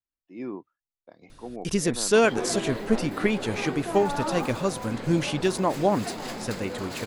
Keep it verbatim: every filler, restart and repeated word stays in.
"It is absurd that such a pretty creature should be forced to take a husband whom she does not want," said they to each other.